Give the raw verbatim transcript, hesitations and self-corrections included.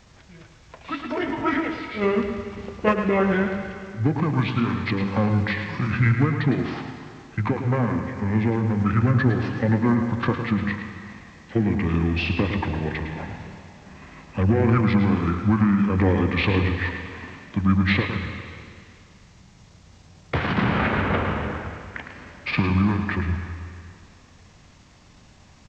Uh, that guy here? Booker was the editor, and he went off. He got married, and as I remember, he went off on a very protracted holiday or sabbatical or whatever. And while he was away, Willie and I decided that we would sack him. So we went to him.